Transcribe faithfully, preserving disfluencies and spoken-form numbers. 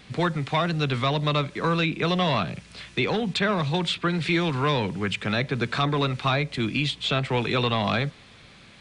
important part in the development of early Illinois. The old Terre Haute Springfield Road, which connected the Cumberland Pike to east central Illinois,